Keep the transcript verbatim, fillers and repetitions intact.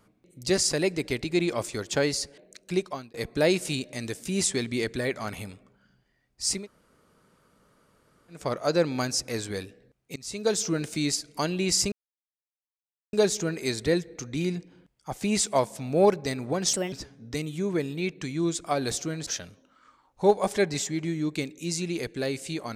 Just select the category of your choice, click on the apply fee and the fees will be applied on him. Similarly for other months as well. In single student fees, only single student is dealt to deal a fees of more than one student, then you will need to use all the students. Hope after this video you can easily apply fee on